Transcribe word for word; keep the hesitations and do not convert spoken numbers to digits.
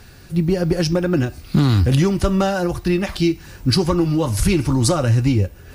بأجمل منها. مم. اليوم ثم الوقت اللي نحكي نشوف أنه موظفين في الوزارة هذه